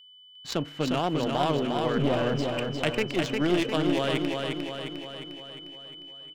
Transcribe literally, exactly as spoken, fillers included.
some phenomenal modeling work. Yeah, I think is really unlike